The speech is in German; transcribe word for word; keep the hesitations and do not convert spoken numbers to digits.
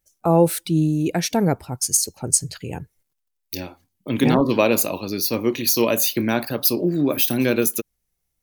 auf die Ashtanga-Praxis zu konzentrieren. Ja, und genau ja. so war das auch. Also es war wirklich so, als ich gemerkt habe, so, uh, Ashtanga, das, das